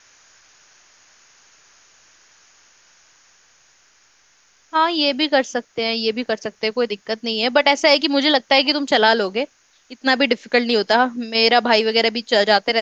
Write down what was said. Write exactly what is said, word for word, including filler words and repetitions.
हाँ ये भी कर सकते हैं, ये भी कर सकते हैं, कोई दिक्कत नहीं है। बट ऐसा है कि मुझे लगता है कि तुम चला लोगे, इतना भी डिफिकल्ट नहीं होता। मेरा भाई वगैरह भी च- जाते